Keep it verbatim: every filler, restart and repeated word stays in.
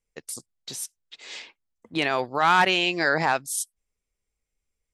it's just, you know, rotting or have